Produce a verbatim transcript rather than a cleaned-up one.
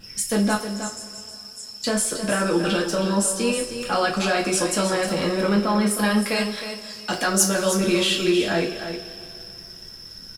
Stand-up. Čas práve udržateľnosti, ale akože aj tej sociálnej a tej environmentálnej stránke. A tam sme veľmi riešili aj, aj